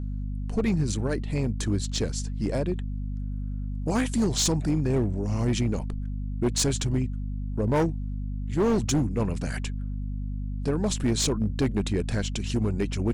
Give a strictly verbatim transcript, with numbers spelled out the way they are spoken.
Putting his right hand to his chest, he added, "I feel something there rising up. It says to me, 'Rameau, you'll do none of that.' There must be a certain dignity attached to human nature which